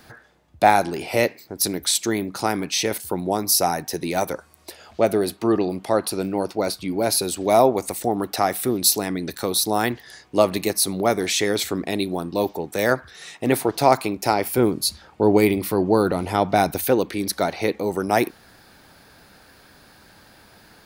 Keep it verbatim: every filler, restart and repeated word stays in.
Badly hit, it's an extreme climate shift from one side to the other. Weather is brutal in parts of the northwest U S as well, with the former typhoon slamming the coastline. Love to get some weather shares from anyone local there. And if we're talking typhoons, we're waiting for word on how bad the Philippines got hit overnight.